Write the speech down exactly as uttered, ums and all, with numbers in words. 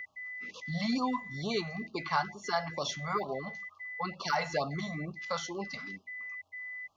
Liu Ying bekannte seine Verschwörung und Kaiser Ming verschonte ihn.